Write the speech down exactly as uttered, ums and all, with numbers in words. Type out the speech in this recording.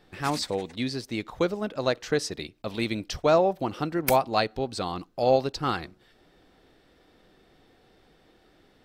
household uses the equivalent electricity of leaving twelve one hundred watt light bulbs on all the time.